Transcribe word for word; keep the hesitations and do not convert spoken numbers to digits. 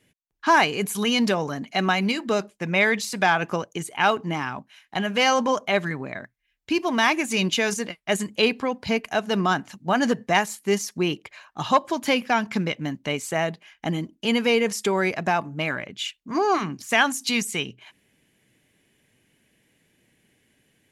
Hi, it's Lian Dolan, and my new book, The Marriage Sabbatical, is out now and available everywhere. People magazine chose it as an April pick of the month, one of the best this week. A hopeful take on commitment, they said, and an innovative story about marriage. Mmm, sounds juicy.